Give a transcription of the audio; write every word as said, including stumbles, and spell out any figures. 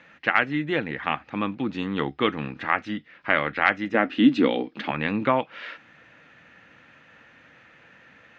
炸鸡店里哈，他们不仅有各种炸鸡，还有炸鸡加啤酒、炒年糕。